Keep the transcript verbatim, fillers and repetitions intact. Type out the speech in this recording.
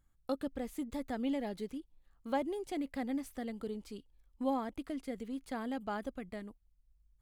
ఒక ప్రసిద్ధ తమిళ రాజుది వర్ణించని ఖనన స్థలం గురించి ఓ ఆర్టికల్ చదివి చాలా బాధపడ్డాను.